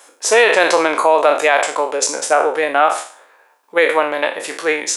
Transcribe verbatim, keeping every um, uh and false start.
Say a gentleman called on theatrical business. That will be enough. Wait one minute, if you please.